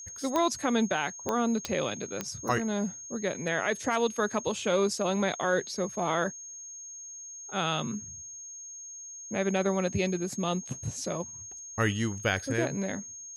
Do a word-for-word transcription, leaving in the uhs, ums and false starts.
The world's coming back. We're on the tail end of this. We're Are, gonna we're getting there. I've traveled for a couple shows selling my art so far. Um, I have another one at the end of this month. So, are you vaccinated? We're getting there.